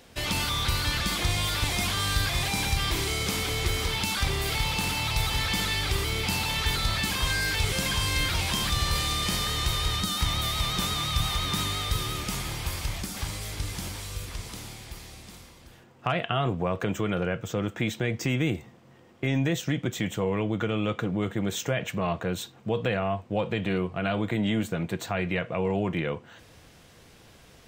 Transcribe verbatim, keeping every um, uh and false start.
Hi and welcome to another episode of Peacemake T V. In this Reaper tutorial we're going to look at working with stretch markers, what they are, what they do and how we can use them to tidy up our audio.